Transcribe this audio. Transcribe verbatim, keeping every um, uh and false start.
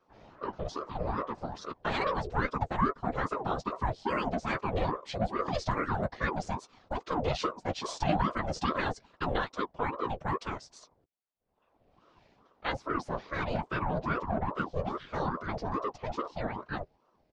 Impulsive, however, at first. Hannah was brought to the farm who has imposed for a hearing this afternoon. She was released on her own recognizance, with conditions that she stay away from the State House and not take part in any protests. As for Sahani, a federal judge ordered that he be held until the detention hearing on